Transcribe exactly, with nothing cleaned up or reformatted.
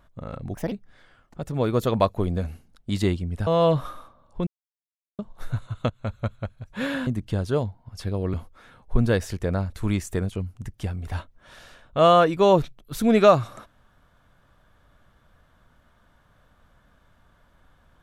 어, 목소리? 하여튼 뭐 이것저것 맡고 있는 이재익입니다. 어, 혼... 느끼하죠? 제가 원래 혼자 있을 때나 둘이 있을 때는 좀 느끼합니다. 아, 이거 승훈이가